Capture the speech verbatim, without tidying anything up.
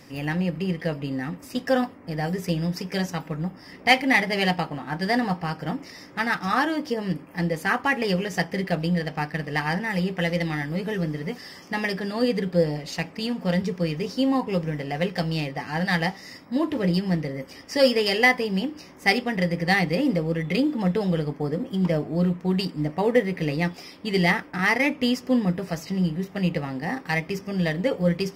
எல்லாமே எப்படி இருக்குது அப்படின்னா சீக்கிரம் ஏதாவது செய்யணும், சீக்கிரம் சாப்பிடணும், டக்குன்னு அடுத்த வேலை பார்க்கணும், அதுதான் நம்ம பார்க்குறோம். ஆனால் ஆரோக்கியம் அந்த சாப்பாட்டில் எவ்வளோ சத்து இருக்குது அப்படிங்கிறத பார்க்கறதில்ல. அதனாலேயே பலவிதமான நோய்கள் வந்துடுது. நம்மளுக்கு நோய் எதிர்ப்பு சக்தியும் குறைஞ்சு போயிடுது, ஹீமோகுளோபினோட லெவல் கம்மியாயிடுது, அதனால மூட்டு வலியும் வந்துடுது. ஸோ இதை எல்லாத்தையுமே சரி பண்ணுறதுக்கு தான் இது. இந்த ஒரு ட்ரிங்க் மட்டும் உங்களுக்கு போதும். இந்த ஒரு பொடி, இந்த பவுடர் இருக்கு இல்லையா, இதில் அரை டீஸ்பூன் மட்டும் ஃபர்ஸ்ட் நீங்கள் யூஸ் பண்ணிட்டு வாங்க. அரை டீஸ்பூன்லேருந்து ஒரு டீஸ்பூன்